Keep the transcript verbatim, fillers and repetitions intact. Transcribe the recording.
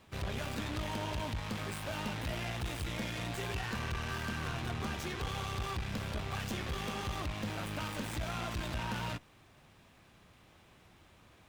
Я взгляну бесстроение сентября. Но почему, но почему остался все же нам?